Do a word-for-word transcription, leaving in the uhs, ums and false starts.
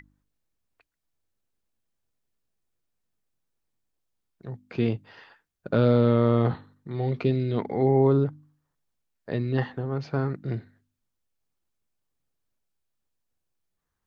اوكي. آه ممكن نقول ان احنا مثلا م.